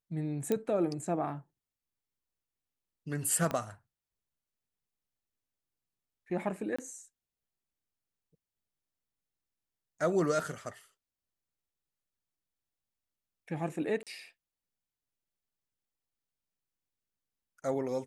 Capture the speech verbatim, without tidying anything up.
من ستة ولا من سبعة؟ من سبعة. في حرف الاس؟ أول وآخر حرف. في حرف الاتش؟ أول غلطة.